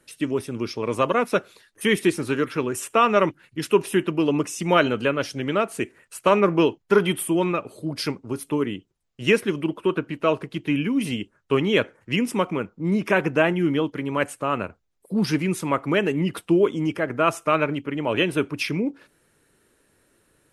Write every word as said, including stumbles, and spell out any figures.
Восемь вышел разобраться. Все, естественно, завершилось Станнером. И чтобы все это было максимально для нашей номинации, Станнер был традиционно худшим в истории. Если вдруг кто-то питал какие-то иллюзии, то нет. Винс Макмен никогда не умел принимать Станнер. Хуже Винса Макмена никто и никогда Станнер не принимал. Я не знаю почему.